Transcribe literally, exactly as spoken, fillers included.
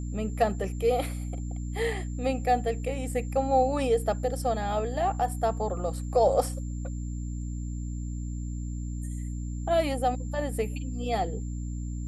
Me encanta el que, me encanta el que dice como, uy, esta persona habla hasta por los codos. Ay, esa me parece genial.